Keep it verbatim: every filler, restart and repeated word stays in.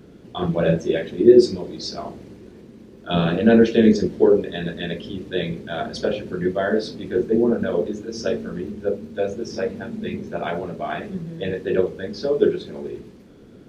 on what Etsy actually is and what we sell. Uh, and understanding is important and, and a key thing, uh, especially for new buyers, because they want to know, is this site for me? Does this site have things that I want to buy? Mm-hmm. And if they don't think so, they're just going to leave.